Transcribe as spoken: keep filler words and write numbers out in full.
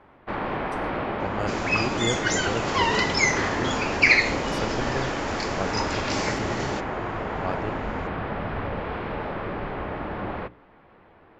هما بييجوا ياكلوا الولد بياكلوا يتسلوا منه، وبعدين يحطوا الأكل منه، وبعدين